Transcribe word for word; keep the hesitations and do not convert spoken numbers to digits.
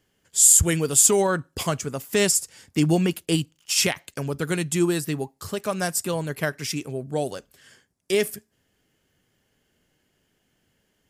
swing with a sword, punch with a fist, they will make a check. And what they're going to do is they will click on that skill on their character sheet and will roll it. If